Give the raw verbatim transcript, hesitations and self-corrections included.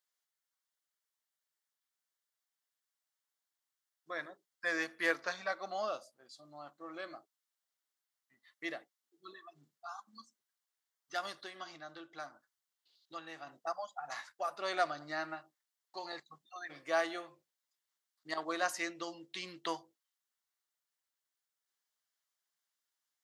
Bueno, te despiertas y la acomodas, eso no es problema. Mira, nos levantamos, ya me estoy imaginando el plan. Nos levantamos a las cuatro de la mañana con el sonido del gallo, mi abuela haciendo un tinto,